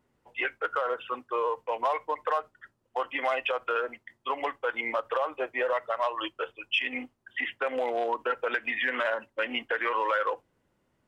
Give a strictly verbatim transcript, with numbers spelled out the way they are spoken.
obiecte care sunt pe un alt contract. Vorbim aici de drumul perimetral, devierea canalului pe Sucini, sistemul de televiziune în interiorul aeroportului.